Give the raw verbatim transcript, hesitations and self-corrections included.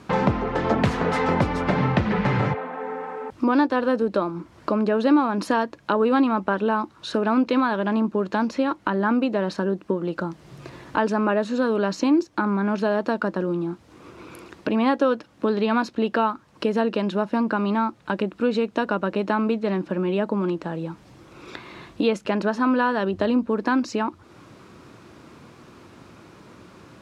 Bona tarda a tothom. Com ja us hem avançat, avui venim a parlar sobre un tema de gran importància en l'àmbit de la salut pública: els embarassos adolescents amb menors d'edat a Catalunya. Primer de tot, voldríem explicar què és el que ens va fer encaminar aquest projecte cap a aquest àmbit de la infermeria comunitària. I és que ens va semblar de vital importància